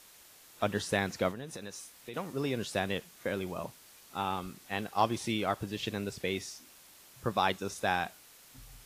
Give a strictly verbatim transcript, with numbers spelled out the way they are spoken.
understands governance, and it's, they don't really understand it fairly well. Um, and obviously our position in the space provides us that